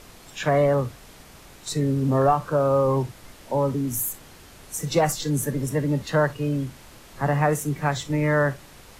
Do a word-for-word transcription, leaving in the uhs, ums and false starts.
trail to Morocco, all these suggestions that he was living in Turkey, had a house in Kashmir,